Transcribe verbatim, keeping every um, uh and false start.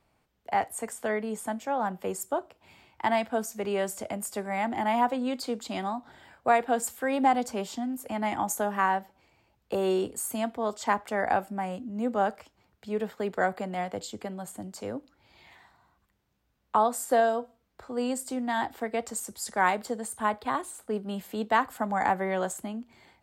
at six thirty Central on Facebook, and I post videos to Instagram, and I have a YouTube channel where I post free meditations, and I also have a sample chapter of my new book, Beautifully Broken, there that you can listen to. Also, please do not forget to subscribe to this podcast. Leave me feedback from wherever you're listening.